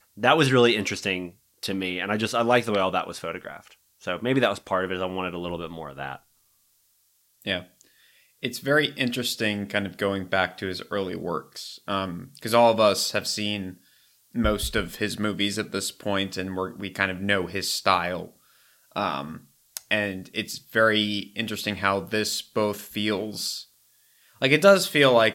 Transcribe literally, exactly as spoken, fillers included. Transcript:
that was really interesting to me. And I just, I like the way all that was photographed. So maybe that was part of it. I wanted a little bit more of that. Yeah. It's very interesting kind of going back to his early works. Um, because all of us have seen most of his movies at this point, and we're, we kind of know his style. Um, and it's very interesting how this both feels like, it does feel like